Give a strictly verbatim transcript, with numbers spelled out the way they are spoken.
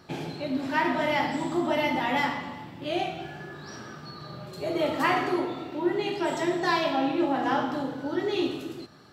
એ દુકાળ ભર્યા દુઃખ ભર્યા દાડા એ એ દેખાડતું પૂરની પ્રચંડતા એ હૈયું હલાવતું પૂરની